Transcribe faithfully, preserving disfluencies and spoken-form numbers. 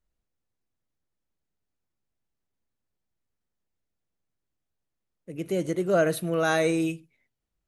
Kayak gitu ya. Jadi gue harus mulai